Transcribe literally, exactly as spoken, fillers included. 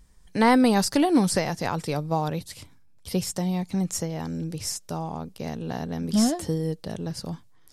Nej, men jag skulle nog säga att jag alltid har varit kristen. Jag kan inte säga en viss dag eller en viss Nej. tid eller så.